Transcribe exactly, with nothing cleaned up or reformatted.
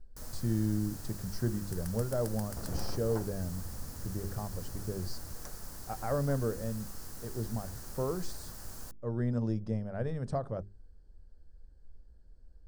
to to contribute to them? What did I want to show them could be accomplished? Because I, I remember, and it was my first Arena League game, and I didn't even talk about